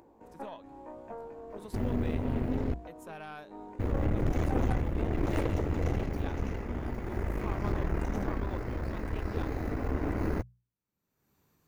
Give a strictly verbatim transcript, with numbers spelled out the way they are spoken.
Efter ett tag. Och så såg vi ett så här... Ja. Fan vad gott. Fan vad gott. Så en ängla.